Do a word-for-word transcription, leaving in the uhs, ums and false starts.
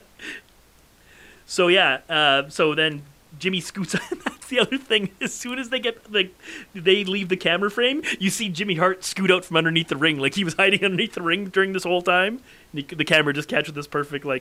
So yeah, uh, so then Jimmy scoots. That's the other thing. As soon as they get like they leave the camera frame, you see Jimmy Hart scoot out from underneath the ring, like he was hiding underneath the ring during this whole time. The, the camera just catches this perfect like